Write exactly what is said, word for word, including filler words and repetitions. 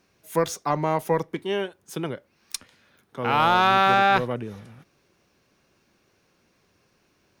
first sama fourth pick-nya seneng gak? Kalau ah. Fadil.